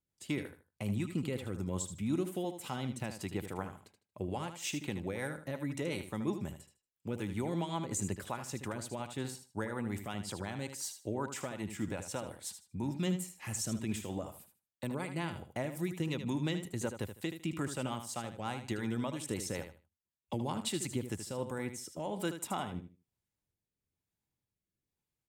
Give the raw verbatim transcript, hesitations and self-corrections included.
tier, and you can get her the most beautiful time-tested gift around, a watch she can wear every day from Movement. Whether your mom is into classic dress watches, rare and refined ceramics, or tried-and-true bestsellers, Movement has something she'll love. And right now, everything at Movement is up to fifty percent off site-wide during their Mother's Day sale. A watch is a gift that celebrates all the time